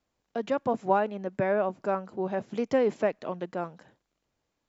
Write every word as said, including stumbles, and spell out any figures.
A drop of wine in a barrel of gunk will have little effect on the gunk.